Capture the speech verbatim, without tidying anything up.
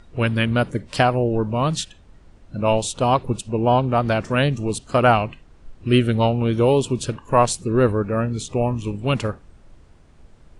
When they met, the cattle were bunched, and all stock which belonged on that range was cut out, leaving only those which had crossed the river during the storms of winter.